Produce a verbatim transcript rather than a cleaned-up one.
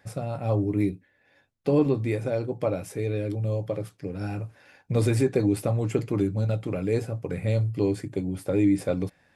a aburrir. Todos los días hay algo para hacer, hay algo nuevo para explorar. No sé si te gusta mucho el turismo de naturaleza, por ejemplo, si te gusta divisar los